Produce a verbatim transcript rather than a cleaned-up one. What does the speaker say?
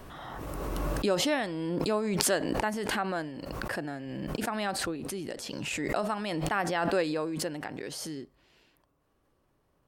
有些人忧郁症，但是他们可能一方面要处理自己的情绪，二方面大家对忧郁症的感觉是